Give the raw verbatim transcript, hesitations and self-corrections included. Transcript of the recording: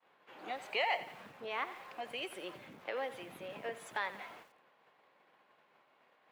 That's good. Yeah? It was easy. It was easy. It was fun.